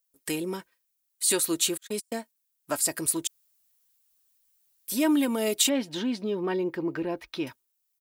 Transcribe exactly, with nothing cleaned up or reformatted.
Тельма, все случившееся, во всяком случае, отъемлемая часть жизни в маленьком городке.